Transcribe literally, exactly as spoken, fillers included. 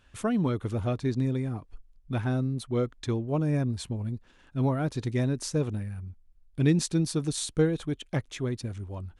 The framework of the hut is nearly up. The hands worked till one a m this morning, and were at it again at seven a m An instance of the spirit which actuates everyone.